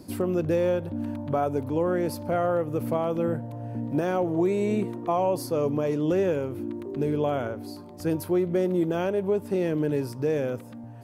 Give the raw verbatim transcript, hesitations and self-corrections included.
from the dead by the glorious power of the Father, now we also may live new lives. Since we've been united with Him in His death,